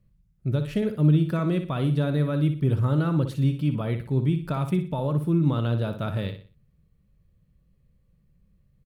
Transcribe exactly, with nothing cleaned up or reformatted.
दक्षिण अमेरिका में पाई जाने वाली पिरान्हा मछली की बाइट को भी काफी पावरफुल माना जाता है।